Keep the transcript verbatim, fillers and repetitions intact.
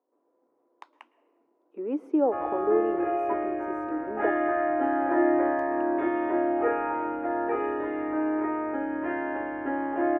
Ìrísí ọ̀kan lórí ìrísí bíi ti sìlíńdà.